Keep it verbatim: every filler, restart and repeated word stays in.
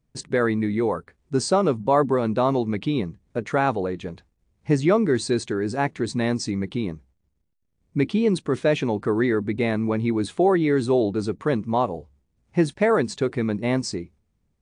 Barry, New York, the son of Barbara and Donald McKeon, a travel agent. His younger sister is actress Nancy McKeon. McKeon's professional career began when he was four years old as a print model. His parents took him and Nancy